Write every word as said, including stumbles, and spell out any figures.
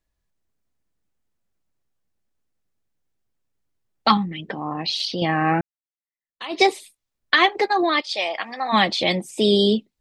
Oh my gosh, yeah. I just I'm gonna watch it. I'm gonna watch it and see.